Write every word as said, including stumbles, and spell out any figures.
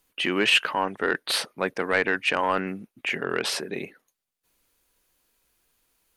Jewish converts like the writer John Jurusity.